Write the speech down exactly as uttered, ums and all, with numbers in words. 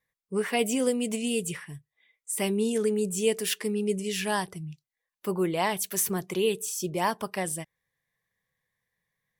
выходила медведиха с милыми детушками-медвежатами погулять, посмотреть, себя показать.